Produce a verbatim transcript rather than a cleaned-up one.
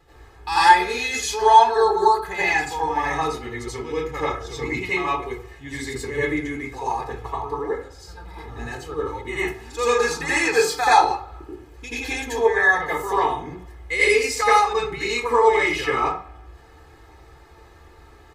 I need stronger work pants for my husband, who's a woodcutter. So he came up with using some heavy-duty cloth and copper rivets. And that's where it all began. So this Davis fella, he came to America from A, Scotland, B, Croatia,